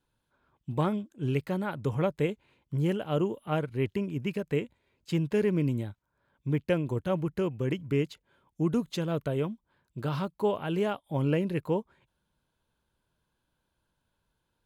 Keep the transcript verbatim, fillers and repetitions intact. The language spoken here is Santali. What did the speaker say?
ᱵᱟᱝ ᱞᱮᱠᱟᱱᱟᱜ ᱫᱚᱲᱦᱟᱛᱮ ᱧᱮᱞ ᱟᱹᱨᱩ ᱟᱨ ᱨᱮᱴᱤᱝ ᱤᱫᱤ ᱠᱟᱛᱮ ᱪᱤᱱᱛᱟᱹ ᱨᱮ ᱢᱤᱱᱟᱹᱧᱟ ᱾ ᱢᱤᱫᱴᱟᱝ ᱜᱚᱴᱟᱵᱩᱴᱟᱹ ᱵᱟᱹᱲᱤᱡ ᱵᱮᱪ ᱩᱰᱩᱠ ᱪᱟᱞᱟᱣ ᱛᱟᱭᱚᱢ ᱜᱟᱦᱟᱠ ᱠᱚ ᱟᱞᱮᱭᱟᱜ ᱚᱱᱞᱟᱭᱤᱱ ᱨᱮᱠᱚ